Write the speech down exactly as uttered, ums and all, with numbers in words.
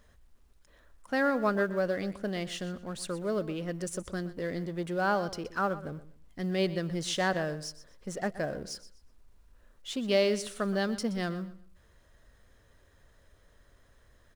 Clara wondered whether inclination or Sir Willoughby had disciplined their individuality out of them, and made them his shadows, his echoes. She gazed from them to him,